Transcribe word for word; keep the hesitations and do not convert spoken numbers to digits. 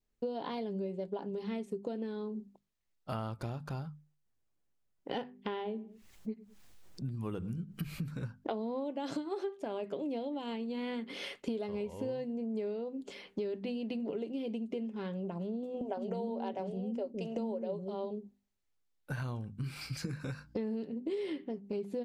Xưa ai là người dẹp loạn mười hai sứ quân không? Ờ, có có À, ai? Đinh Bộ Lĩnh. Ồ đó, trời ơi, cũng nhớ bài nha. Thì là ngày xưa Ồ. nh- nhớ nhớ đi Đinh Bộ Lĩnh hay Đinh Tiên Hoàng đóng đóng đô à đóng kiểu kinh đô ở đâu không? Không. Ừ. Ngày xưa